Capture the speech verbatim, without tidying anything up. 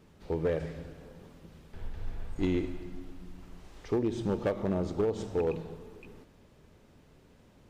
o veri. I čuli smo kako nas Gospod